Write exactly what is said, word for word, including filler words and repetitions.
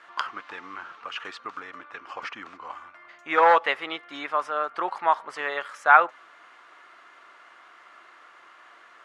mit dem, das ist kein Problem, mit dem kannst du umgehen. Ja, definitiv. Also Druck macht man sich eigentlich selbst.